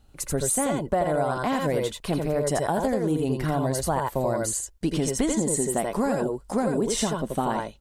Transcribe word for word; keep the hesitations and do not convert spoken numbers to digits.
percent better on average compared to other leading commerce platforms, because businesses that grow, grow with Shopify.